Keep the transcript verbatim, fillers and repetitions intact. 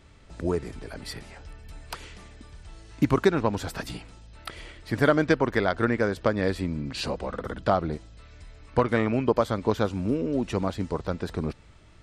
pueden de la miseria. ¿Y por qué nos vamos hasta allí? Sinceramente porque la crónica de España es insoportable, porque en el mundo pasan cosas mucho más importantes que nuestro